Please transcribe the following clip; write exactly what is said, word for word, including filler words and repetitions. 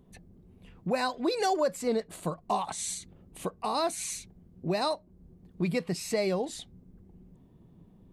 Well, we know what's in it for us. For us, well, we get the sales.